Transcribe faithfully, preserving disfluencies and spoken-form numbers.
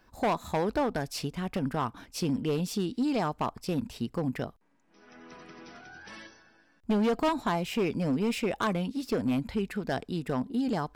或猴痘的其他症状，请联系医疗保健提供者。纽约关怀是纽约市二零一九年推出的一种医疗